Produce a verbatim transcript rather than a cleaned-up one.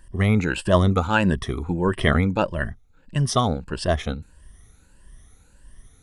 Rangers fell in behind the two who were carrying Butler in solemn procession.